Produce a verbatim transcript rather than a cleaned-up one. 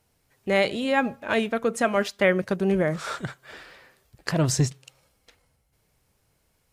Né? E a, aí vai acontecer a morte térmica do universo. Cara, vocês...